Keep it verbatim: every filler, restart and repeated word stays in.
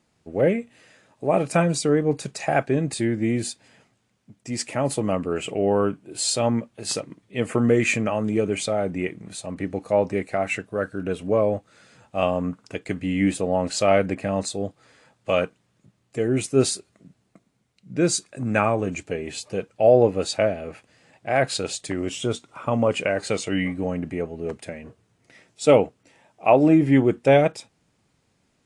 way, a lot of times they're able to tap into these these council members or some some information on the other side. The some people call it the Akashic record as well, um, that could be used alongside the council. But there's this this knowledge base that all of us have access to. It's just how much access are you going to be able to obtain? So I'll leave you with that.